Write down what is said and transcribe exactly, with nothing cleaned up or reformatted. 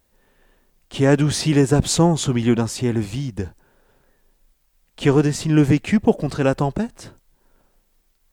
qui adoucit les absences au milieu d'un ciel vide, qui redessine le vécu pour contrer la tempête ?